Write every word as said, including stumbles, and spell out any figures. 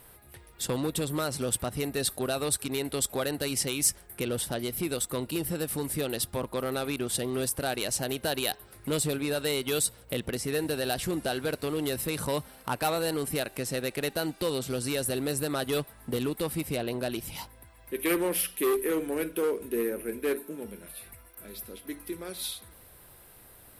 Son muchos más los pacientes curados, quinientos cuarenta y seis, que los fallecidos, con quince defunciones por coronavirus en nuestra área sanitaria. No se olvida de ellos. El presidente de la Xunta, Alberto Núñez Feijóo, acaba de anunciar que se decretan todos los días del mes de mayo de luto oficial en Galicia. E creemos que é un momento de render un homenaxe a estas víctimas